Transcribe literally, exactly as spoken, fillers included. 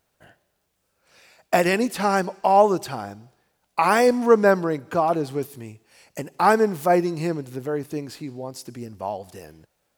At any time, all the time, I'm remembering God is with me, and I'm inviting him into the very things he wants to be involved in.